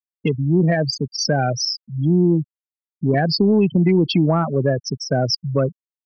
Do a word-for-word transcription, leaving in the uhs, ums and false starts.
if you have success, you, you absolutely can do what you want with that success, but